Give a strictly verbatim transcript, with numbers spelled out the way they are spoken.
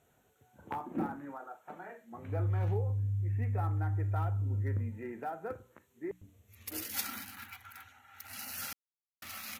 आपका आने वाला समय मंगलमय हो, इसी कामना के साथ मुझे दीजिए इजाजत।